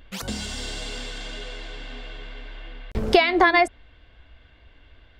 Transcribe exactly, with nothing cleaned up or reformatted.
cantt थाना